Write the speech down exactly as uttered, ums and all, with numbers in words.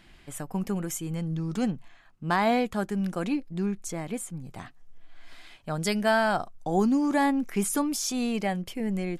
그래서 공통으로 쓰이는 눌은 말 더듬거릴 눌자를 씁니다. 언젠가 어눌한 글솜씨란 표현을